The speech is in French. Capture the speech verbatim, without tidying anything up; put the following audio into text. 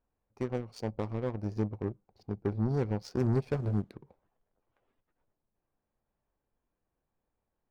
Terreur s'empare alors des Hébreux, qui ne peuvent ni avancer ni faire demi-tour.